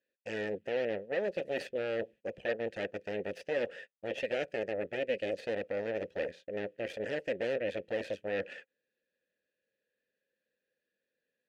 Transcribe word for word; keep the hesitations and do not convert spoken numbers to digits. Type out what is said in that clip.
And they're a relatively small apartment type of thing, but still, when she got there, there were baby gates set up all over the place. I mean, there's some healthy boundaries of places where